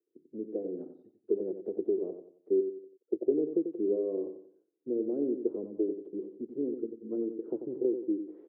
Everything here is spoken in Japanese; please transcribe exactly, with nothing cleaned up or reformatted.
みたいなシフトもやったことがあって、そこの時はもう毎日繁忙期、いちねんと毎日繁忙期